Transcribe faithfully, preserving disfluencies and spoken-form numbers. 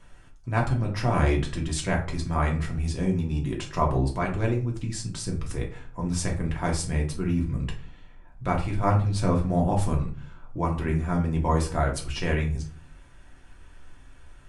Latimer tried to distract his mind from his own immediate troubles by dwelling with decent sympathy on the second housemaid's bereavement, but he found himself more often wondering how many Boy Scouts were sharing his